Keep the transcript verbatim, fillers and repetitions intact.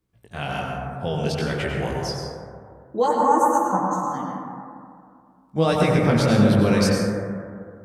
uh, whole misdirection once. What was the punchline? Well, I think the punchline was what I said.